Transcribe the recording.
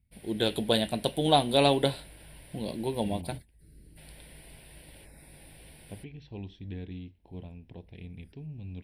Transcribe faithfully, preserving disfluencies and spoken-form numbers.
udah kebanyakan tepung lah, enggak lah udah enggak, gue nggak makan. Tapi solusi dari kurang protein itu menurut